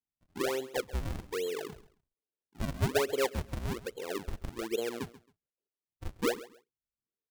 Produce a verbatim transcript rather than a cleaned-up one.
muy grande.